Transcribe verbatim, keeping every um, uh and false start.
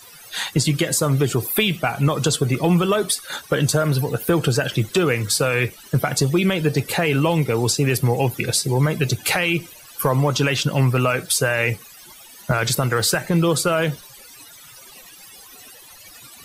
is you get some visual feedback, not just with the envelopes, but in terms of what the filter is actually doing. So in fact, if we make the decay longer, we'll see this more obvious. So we'll make the decay for our modulation envelope, say, uh, just under a second or so.